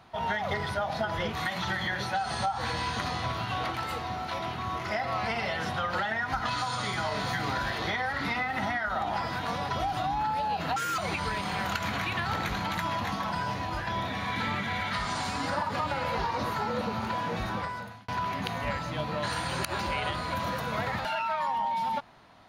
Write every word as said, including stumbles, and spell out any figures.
Drink, get yourself something to eat, make sure you're set up. It is the Ram Rodeo Tour here in Harrow. Yeah, see how they're all